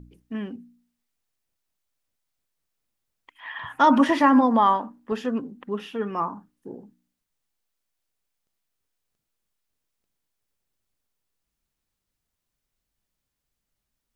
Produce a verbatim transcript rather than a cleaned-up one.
嗯，啊，不是沙漠猫，不是不是猫，不，